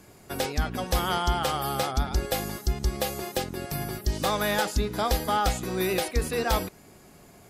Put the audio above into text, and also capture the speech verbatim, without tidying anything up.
acalmar. Não é assim tão fácil esquecer alguém.